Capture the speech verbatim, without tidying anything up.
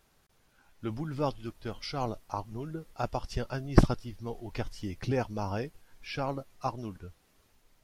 Le boulevard du Docteur-Charles-Arnould appartient administrativement au quartier Clair Marais - Charles Arnould.